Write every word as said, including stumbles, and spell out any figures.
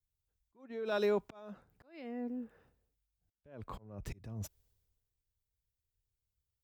God jul allihopa! God jul! Välkomna till dans.